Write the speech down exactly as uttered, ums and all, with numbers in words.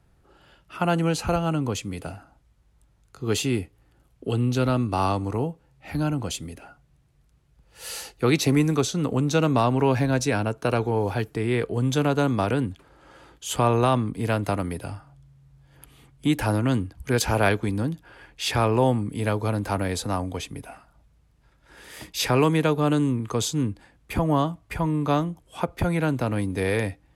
하나님을 사랑하는 것입니다. 그것이 온전한 마음으로 행하는 것입니다. 여기 재미있는 것은 온전한 마음으로 행하지 않았다라고 할 때에 온전하다는 말은 샬람이란 단어입니다. 이 단어는 우리가 잘 알고 있는 샬롬이라고 하는 단어에서 나온 것입니다. 샬롬이라고 하는 것은 평화, 평강, 화평이란 단어인데